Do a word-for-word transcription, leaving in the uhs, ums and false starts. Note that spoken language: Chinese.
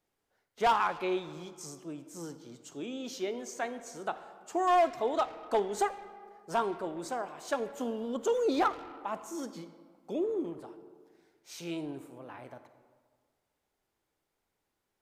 嫁给一直对自己垂涎三尺的村儿头的狗剩儿，让狗剩儿啊像祖宗一样把自己供着，幸福来的